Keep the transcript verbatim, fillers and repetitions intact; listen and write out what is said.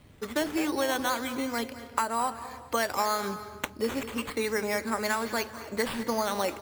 It's supposed to be lit up, not reading, like, at all, but, um, this is Kate's favorite mirror comment. I was like, this is the one I'm like,